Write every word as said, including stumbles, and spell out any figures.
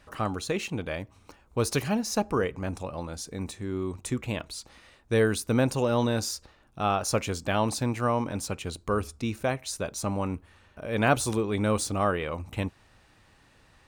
conversation today was to kind of separate mental illness into two camps. There's the mental illness uh, such as Down syndrome and such as birth defects that someone in absolutely no scenario can